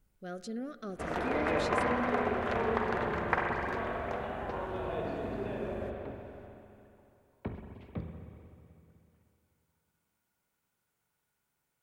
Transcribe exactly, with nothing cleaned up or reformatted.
Well, General, I'll take care of what she said.